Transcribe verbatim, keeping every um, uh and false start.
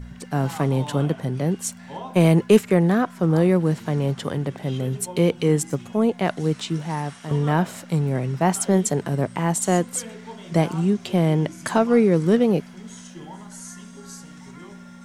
of financial independence. And if you're not familiar with financial independence, it is the point at which you have enough in your investments and other assets that you can cover your living